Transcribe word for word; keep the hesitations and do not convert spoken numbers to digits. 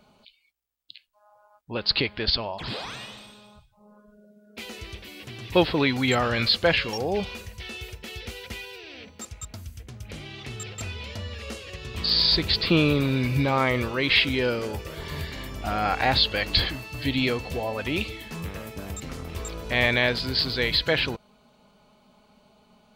let's kick this off. Hopefully we are in special. sixteen nine ratio uh, aspect video quality. And as this is a special